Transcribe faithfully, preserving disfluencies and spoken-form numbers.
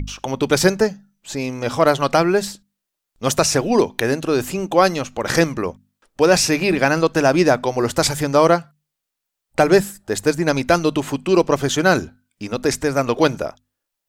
como tu presente, sin mejoras notables? ¿No estás seguro que dentro de cinco años, por ejemplo, puedas seguir ganándote la vida como lo estás haciendo ahora? Tal vez te estés dinamitando tu futuro profesional y no te estés dando cuenta.